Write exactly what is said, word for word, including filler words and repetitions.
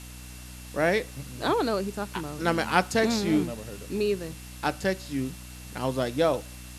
right? I don't know what he's talking about. I, no, I mean, I text mm-hmm. you. Never heard of it. Me either. I text you. I was like, yo,